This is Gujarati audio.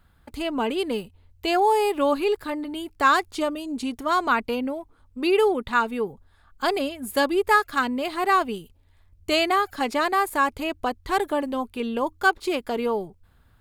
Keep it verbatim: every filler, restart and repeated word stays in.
સાથે મળીને, તેઓએ રોહિલખંડની તાજ જમીન જીતવા માટેનું બીડું ઉઠાવ્યું અને ઝબિતા ખાનને હરાવી, તેના ખજાના સાથે પત્થરગઢનો કિલ્લો કબજે કર્યો.